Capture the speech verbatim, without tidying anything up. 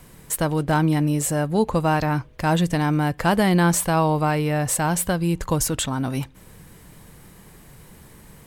Stavo Damjan iz Vukovara, kažite nam kada je nastao ovaj sastav i tko su članovi?